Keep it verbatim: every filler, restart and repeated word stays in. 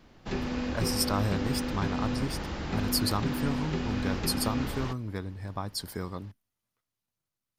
Es ist daher nicht meine Absicht, eine Zusammenführung um der Zusammenführung willen herbeizuführen.